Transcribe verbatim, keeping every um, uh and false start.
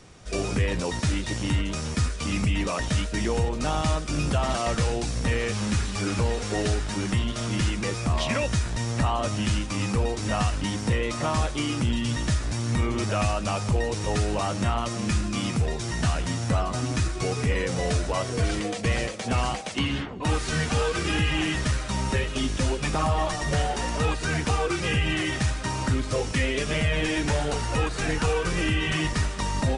俺の知識君は必要なんだろう。レンズの奥に秘めた限りのない世界に無駄なことは何にもないさ。ボケも忘れない。オスボールに成長ネタもオスボールにクソゲーメもオスボールに